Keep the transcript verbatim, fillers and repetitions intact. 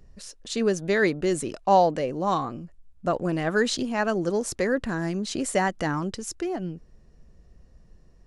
She was very busy all day long, but whenever she had a little spare time, she sat down to spin.